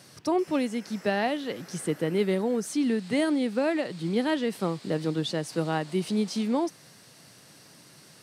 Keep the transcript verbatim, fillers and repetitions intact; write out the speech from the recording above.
Tant pour les équipages, qui cette année verront aussi le dernier vol du Mirage F un. L'avion de chasse fera définitivement